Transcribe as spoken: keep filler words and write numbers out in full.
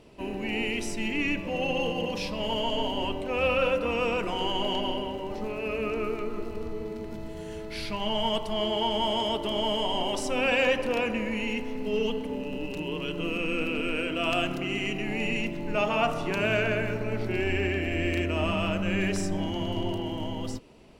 Oui, si beau chant que de l'ange, chantant dans cette nuit autour de la minuit, la Vierge et la naissance.